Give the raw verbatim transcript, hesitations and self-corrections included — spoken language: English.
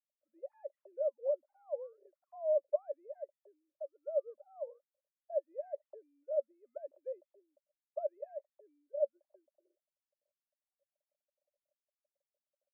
The action of one power is caused by the action of another power, as the action of the imagination by the action of the senses.